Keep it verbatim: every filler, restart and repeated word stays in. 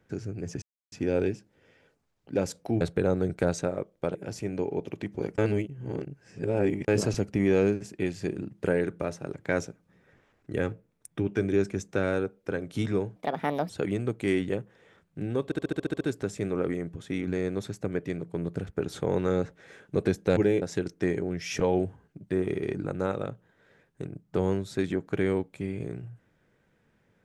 esas necesidades, las cubre esperando en casa para haciendo otro tipo de actividad. Una de esas actividades es el traer paz a la casa, ¿ya? Tú tendrías que estar tranquilo, trabajando, sabiendo que ella no te, te- te- te- te está haciendo la vida imposible, no se está metiendo con otras personas, no te está por hacerte un show de la nada. Entonces yo creo que